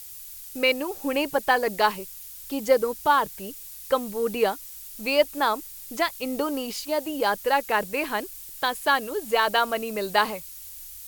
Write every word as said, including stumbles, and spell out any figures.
ਮੈਨੂੰ ਹੁਣੇ ਪਤਾ ਲੱਗਾ ਹੈ ਕੀ ਜਦੋਂ ਭਾਰਤੀ ਕੰਬੋਡੀਆ, ਵੀਅਤਨਾਮ ਜਾਂ ਇੰਡੋਨੇਸ਼ੀਆ ਦੀ ਯਾਤਰਾ ਕਰਦੇ ਹਨ ਤਾਂ ਸਾਨੂੰ ਜ਼ਿਆਦਾ ਮਨੀ ਮਿਲਦਾ ਹੈ।